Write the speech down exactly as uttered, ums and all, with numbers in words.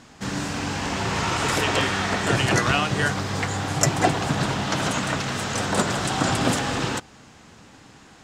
Continue turning it around here.